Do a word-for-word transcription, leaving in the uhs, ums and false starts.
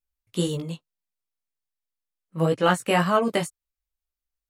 kiinni. Voit laskea halutessa